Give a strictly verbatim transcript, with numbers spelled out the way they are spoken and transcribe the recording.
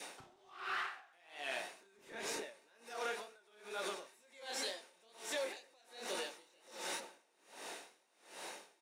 続きまして、なんで俺こんなド M なこと。続きまして、どっちを ひゃくパーセント でやっていきたいと思います。